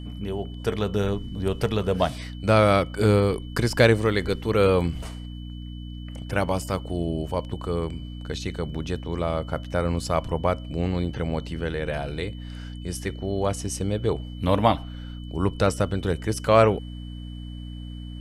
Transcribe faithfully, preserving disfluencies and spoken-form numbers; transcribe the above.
e o târlă de, e o târlă de bani. Da, crezi că are vreo legătură treaba asta cu faptul că, că știi că bugetul la capitală nu s-a aprobat? Unul dintre motivele reale este cu A S S M B-ul. Normal. Cu lupta asta pentru el. Crezi că are